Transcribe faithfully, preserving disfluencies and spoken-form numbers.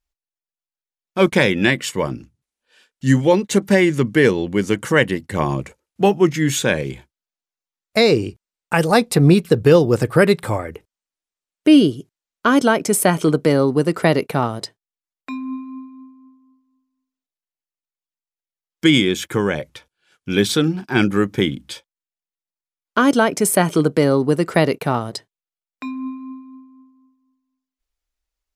Okay, next one. You want to pay the bill with a credit card. What would you say? A. I'd like to meet the bill with a credit card. B. I'd like to settle the bill with a credit card. B is correct. Listen and repeat. I'd like to settle the bill with a credit card.